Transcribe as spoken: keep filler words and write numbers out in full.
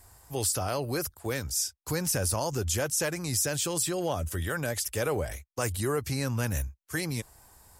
style with Quince. Quince has all the jet-setting essentials you'll want for your next getaway, like European linen, premium...